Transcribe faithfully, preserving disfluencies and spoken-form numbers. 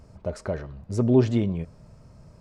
так скажем, заблуждению.